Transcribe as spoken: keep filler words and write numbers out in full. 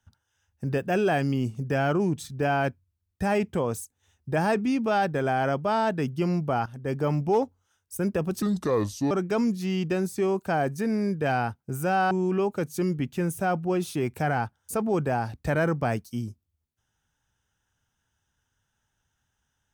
da Ɗanlami da Ruth da Titus da Habiba da Laraba da Gimba da Gambo sun tafi cin kasuwar Gamji don siyo kajin da za su lokacin bikin sabuwar shekara saboda tarar baƙi.